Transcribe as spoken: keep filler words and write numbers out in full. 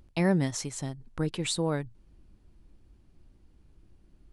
"Aramis," he said, "break your sword."